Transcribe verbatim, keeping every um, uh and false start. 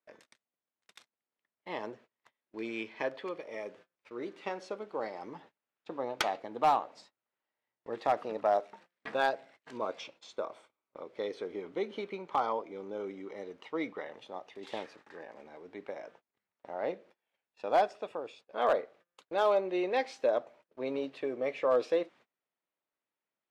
And we had to have added three-tenths of a gram to bring it back into balance. We're talking about that much stuff. Okay, so if you have a big heaping pile, you'll know you added three grams, not three-tenths of a gram, and that would be bad. All right, so that's the first step. All right, now in the next step, we need to make sure our safe